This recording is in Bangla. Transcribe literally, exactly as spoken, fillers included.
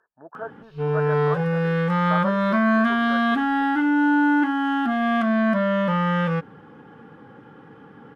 মুখার্জি দু হাজার নয় সালে বাঙালি চলচ্চিত্রে অভিনয় করেছিলেন।